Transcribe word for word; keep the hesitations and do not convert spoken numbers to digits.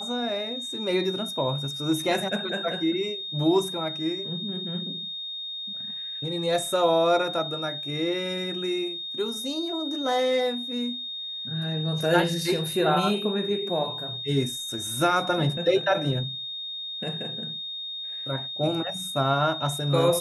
é esse meio de transporte. As pessoas esquecem as coisas aqui, buscam aqui. Menininha, essa hora tá dando aquele friozinho de leve. Ai, vontade de Tá assistir um filminho e deitado. comer pipoca. Isso, exatamente. Deitadinha. Para começar a semana. Qual